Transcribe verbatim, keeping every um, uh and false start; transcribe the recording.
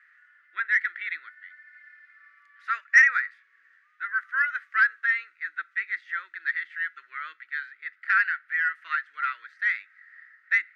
when they're competing with me. So anyways, the refer the friend thing is the biggest joke in the history of the world because it kind of verifies what I was saying. They